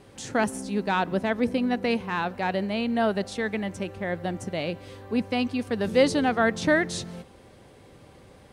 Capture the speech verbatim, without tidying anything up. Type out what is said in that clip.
trust you, God, with everything that they have, God, and they know that you're going to take care of them today. We thank you for the vision of our church.